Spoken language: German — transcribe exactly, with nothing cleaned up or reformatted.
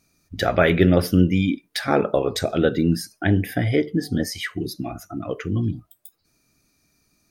Dabei genossen die Talorte allerdings ein verhältnismäßig hohes Maß an Autonomie.